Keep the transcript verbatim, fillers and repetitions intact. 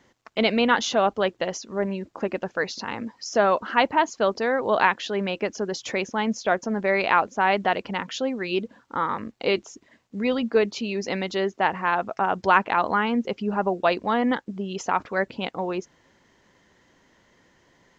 and it may not show up like this when you click it the first time. So high pass filter will actually make it so this trace line starts on the very outside that it can actually read. Um, it's really good to use images that have uh, black outlines. If you have a white one, the software can't always